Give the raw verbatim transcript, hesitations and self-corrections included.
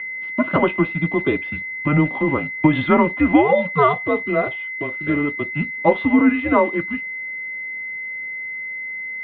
Nunca mais parecido com a Pepsi, mas não correu bem. Pois tiveram de voltar para trás, com a cegueira da Patite, ao sabor original. É por isso